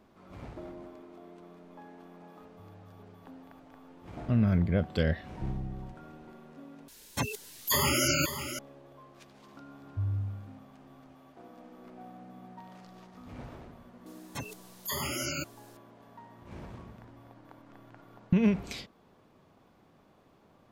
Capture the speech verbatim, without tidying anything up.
I don't know how to get up there.